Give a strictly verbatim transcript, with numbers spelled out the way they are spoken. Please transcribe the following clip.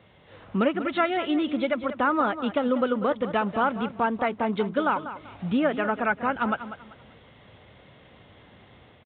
Mereka percaya ini kejadian pertama ikan lumba-lumba terdampar di pantai Tanjung Gelam. Dia dan rakan-rakan amat